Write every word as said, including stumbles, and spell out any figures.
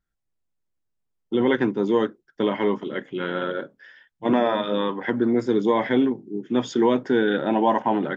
خلي بالك انت ذوقك طلع حلو في الاكل. آه، وانا بحب الناس اللي ذوقها حلو، وفي نفس الوقت آه، انا بعرف اعمل